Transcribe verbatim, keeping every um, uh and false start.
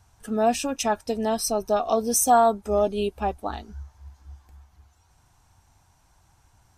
commercial attractiveness of the Odessa-Brody pipeline.